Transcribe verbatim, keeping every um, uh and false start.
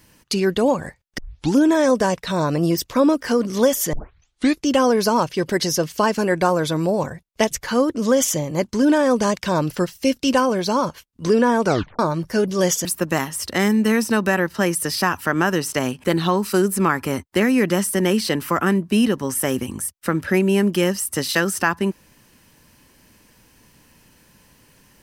to your door. Blue Nile dot com and use promo code LISTEN. fifty dollars off your purchase of five hundred dollars or more. That's code LISTEN at Blue Nile dot com for fifty dollars off. Blue Nile dot com, code LISTEN. It's the best, and there's no better place to shop for Mother's Day than Whole Foods Market. They're your destination for unbeatable savings, from premium gifts to show-stopping